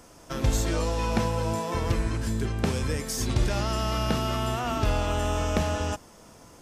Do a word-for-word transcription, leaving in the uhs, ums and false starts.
Te puede excitar.